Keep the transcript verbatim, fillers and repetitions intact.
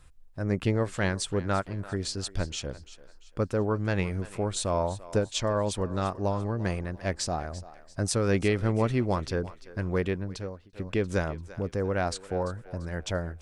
and the King of France would not increase his pension. But there were many who foresaw that Charles would not long remain in exile, and so they gave him what he wanted, and waited until he could give them what they would ask for in their turn.